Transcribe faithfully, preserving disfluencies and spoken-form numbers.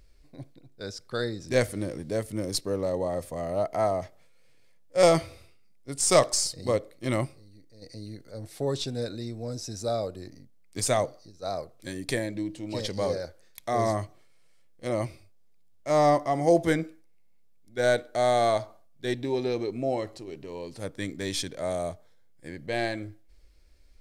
That's crazy. Definitely, definitely spread like wildfire. I, I, uh, it sucks, and but you, you know. And you, and you, unfortunately, once it's out, it, it's out. It's out, and you can't do too much about yeah. it. Uh, you know, uh, I'm hoping that uh, they do a little bit more to it, though. I think they should uh, maybe ban